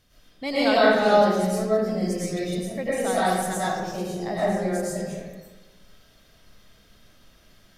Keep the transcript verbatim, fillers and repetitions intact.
Many archaeologists and work administrations criticize this application as Eurocentric.